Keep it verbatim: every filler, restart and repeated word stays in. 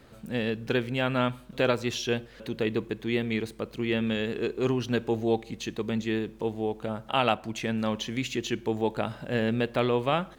drewniana. Teraz jeszcze tutaj dopytujemy i rozpatrujemy różne powłoki, czy to będzie powłoka ala płócienna oczywiście, czy powłoka metalowa.